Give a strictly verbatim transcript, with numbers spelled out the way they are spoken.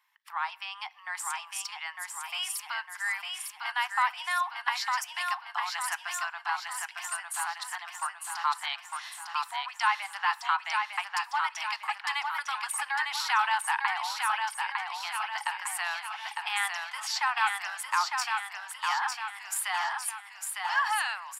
Thriving Nursing Thriving Students nursing Facebook group, Facebook and I thought, you know, and I should just make a bonus episode about this because it's such an important topic. Before we dive into that topic, I do want to take a quick minute for the listener and a shout out that I always like to do at the beginning of the episode. And this shout out goes out to Mia, who says, woohoo!